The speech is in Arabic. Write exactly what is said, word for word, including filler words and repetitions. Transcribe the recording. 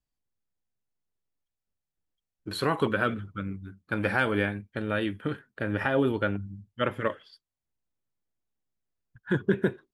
بصراحة كنت بحبه، كان كان بيحاول يعني، كان لعيب كان بيحاول وكان بيعرف يرقص